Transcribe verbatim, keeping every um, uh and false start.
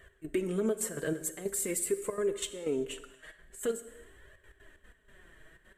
being limited in its access to foreign exchange. Since